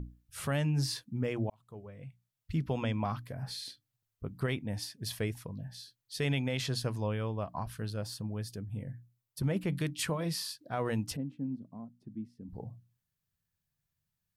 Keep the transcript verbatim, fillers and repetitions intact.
Friends may walk away. People may mock us, but greatness is faithfulness. Saint Ignatius of Loyola offers us some wisdom here. To make a good choice, our intentions ought to be simple.